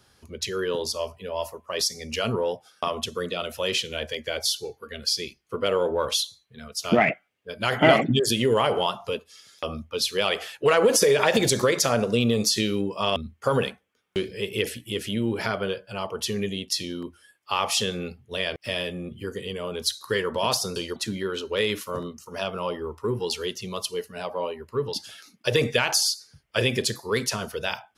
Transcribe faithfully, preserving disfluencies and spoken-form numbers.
materials off, you know, off of pricing in general um, to bring down inflation. And I think that's what we're going to see, for better or worse. You know, it's not right. Not, not right. the news that you or I want, but um, but it's reality. What I would say, I think it's a great time to lean into um, permitting. If if you have a, an opportunity to option land and you're, you know, and it's Greater Boston, so you're two years away from from having all your approvals, or eighteen months away from having all your approvals. I think that's, I think it's a great time for that.